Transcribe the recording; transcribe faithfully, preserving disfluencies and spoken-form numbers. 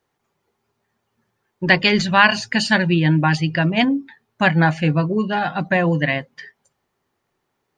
D'aquells bars que servien bàsicament per anar a fer beguda a peu dret.